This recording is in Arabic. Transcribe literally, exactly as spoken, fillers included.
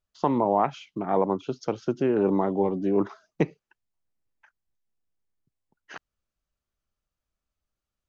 اصلا ما وعش مع على مانشستر سيتي غير مع جوارديولا.